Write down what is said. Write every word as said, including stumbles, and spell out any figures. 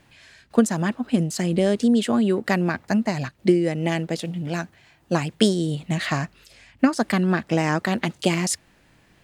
คุณสามารถพบเห็นไซเดอร์ที่มีช่วงอายุการหมักตั้งแต่หลักเดือนนานไปจนถึงหลักหลายปีนะคะนอกจากการหมักแล้วการอัดแก๊ส